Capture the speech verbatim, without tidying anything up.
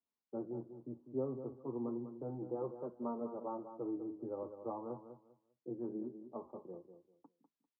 Les inscripcions es formalitzen deu setmanes abans de l'inici de les proves, és a dir, al febrer.